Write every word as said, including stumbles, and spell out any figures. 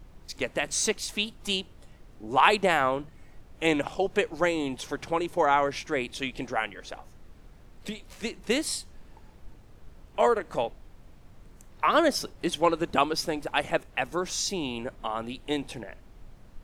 Get that six feet deep, lie down, and hope it rains for twenty-four hours straight so you can drown yourself. The, the, this article, honestly, is one of the dumbest things I have ever seen on the internet.